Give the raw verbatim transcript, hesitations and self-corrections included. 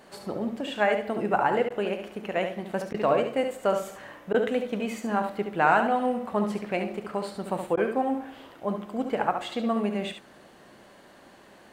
Unterschreitung über alle Projekte gerechnet, was bedeutet, dass wirklich gewissenhafte Planung, konsequente Kostenverfolgung und gute Abstimmung mit den